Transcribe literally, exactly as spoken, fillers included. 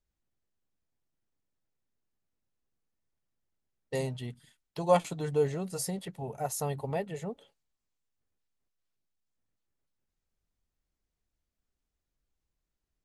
Entendi. Tu gosta dos dois juntos, assim, tipo, ação e comédia junto?